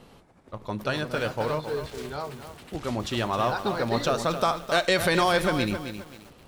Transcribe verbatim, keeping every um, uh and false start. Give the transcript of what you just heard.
Los containers te dejo, bro. Uh, qué mochilla me ha dado. Uh, qué mocha. Salta. F, no, F mini.